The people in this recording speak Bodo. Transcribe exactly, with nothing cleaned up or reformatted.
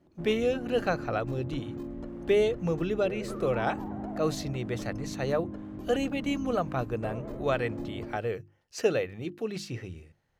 बेयो रोखा खालामो दि बे मोब्लिबारि स्ट'रआ गावसिनि बेसादनि सायाव ओरैबायदि मुलाम्फा गोनां वारेन्टी आरो सोलायनायनि पलिसि होयो।